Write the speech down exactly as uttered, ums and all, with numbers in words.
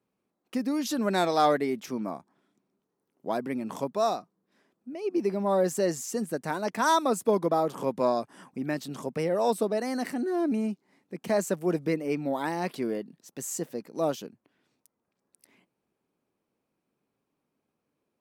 Kedushin would not allow her to eat truma. Why bring in chuppah? Maybe the Gemara says, since the Tana Kama spoke about chuppah, we mentioned chuppah here also, but Eina Chanami, the kesef would have been a more accurate, specific lashon.